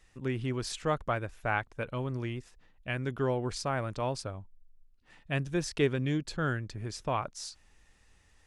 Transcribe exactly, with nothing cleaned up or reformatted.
He was struck by the fact that Owen Leith and the girl were silent also, and this gave a new turn to his thoughts.